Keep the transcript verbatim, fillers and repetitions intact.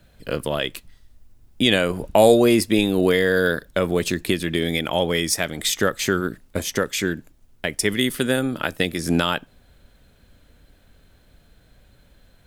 of like, you know, always being aware of what your kids are doing and always having structure, a structured activity for them, I think is not